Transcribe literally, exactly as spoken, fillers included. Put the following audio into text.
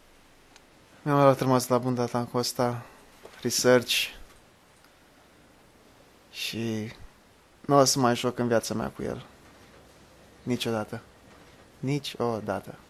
Mi-am rămas la bun data cu ăsta, research, și nu o să mai joc în viața mea cu el. Niciodată. Niciodată.